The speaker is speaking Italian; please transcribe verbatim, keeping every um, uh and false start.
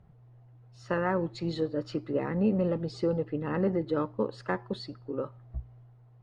Sarà ucciso da Cipriani nella missione finale del gioco Scacco Siculo.